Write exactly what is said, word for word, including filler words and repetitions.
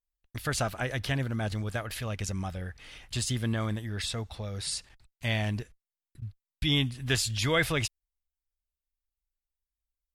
first off, I, I can't even imagine what that would feel like as a mother, just even knowing that you were so close and being this joyful experience